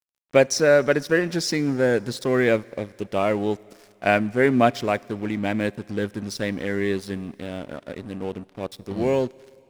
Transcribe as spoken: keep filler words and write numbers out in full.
But uh, but it's very interesting, the, the story of, of the dire wolf. Um, very much like the woolly mammoth that lived in the same areas in uh, in the northern parts of the mm. world.